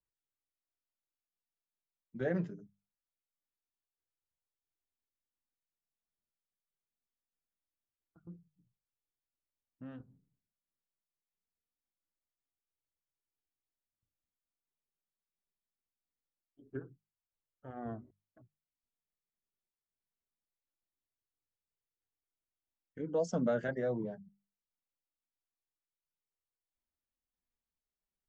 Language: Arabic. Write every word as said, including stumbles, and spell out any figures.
ده امتى ده؟ مم. اه. الكريب ده اصلا بقى غالي قوي يعني.